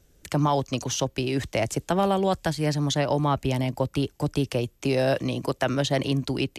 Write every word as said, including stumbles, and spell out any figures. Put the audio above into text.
mitkä maut niin kuin sopii yhteen. Että sitten tavallaan luottaa siihen semmoiseen omaan pieneen koti, kotikeittiöön, niin kuin tämmöiseen intuit,